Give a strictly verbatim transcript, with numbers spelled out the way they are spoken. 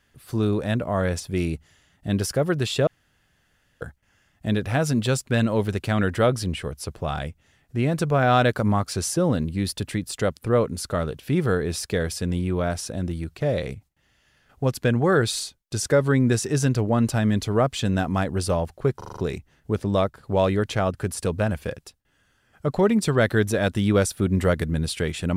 flu, and R S V, and discovered the shell. And it hasn't just been over-the-counter drugs in short supply. The antibiotic amoxicillin used to treat strep throat and scarlet fever is scarce in the U S and the U K. What's been worse, discovering this isn't a one-time interruption that might resolve quickly, with luck, while your child could still benefit. According to records at the U S Food and Drug Administration,